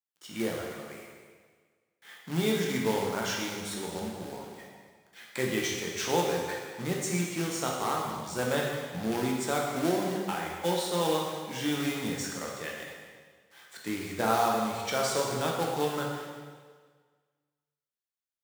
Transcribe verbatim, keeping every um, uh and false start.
Tielejovi. Nie vždy bol naším slnkom. Keď ešte človek necítil sa pánom zeme, mulica, kôň aj osol žili neskrotene. V tých dávnych časoch napokon